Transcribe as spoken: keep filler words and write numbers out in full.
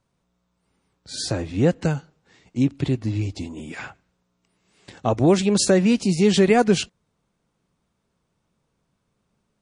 совета и предвидения. О Божьем совете здесь же рядышком.